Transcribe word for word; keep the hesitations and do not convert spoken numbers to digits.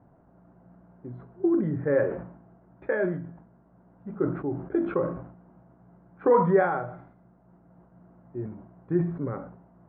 is who the hell tell you he could throw petrol, throw gas in this man